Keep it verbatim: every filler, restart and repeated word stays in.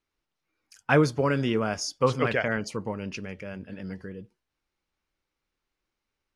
I was born in the U S. Both of my okay. parents were born in Jamaica and, and immigrated.